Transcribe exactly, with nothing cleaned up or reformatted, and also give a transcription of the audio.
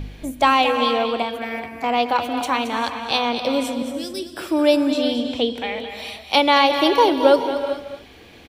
diary or whatever that I got from China, and it was really cringy paper. And I think I wrote